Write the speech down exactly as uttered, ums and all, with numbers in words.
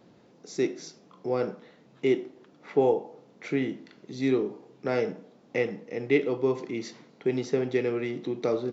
six one eight four three Zero nine N and Date of birth IS twenty seven January two thousand